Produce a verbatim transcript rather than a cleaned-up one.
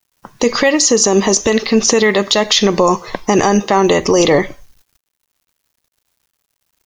The criticism has been considered objectionable and unfounded later.